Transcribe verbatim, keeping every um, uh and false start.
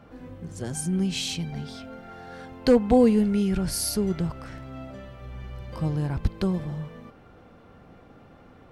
зазнищений тобою мій розсудок, коли раптово